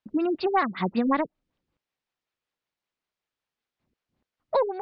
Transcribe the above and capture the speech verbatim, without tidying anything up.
一日が始まる。お